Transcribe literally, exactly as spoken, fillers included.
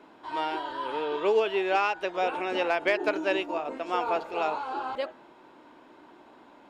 रोज़ रात वठण जे लाइ बहितर तरीक़ो आहे, तमामु फर्स्ट क्लास।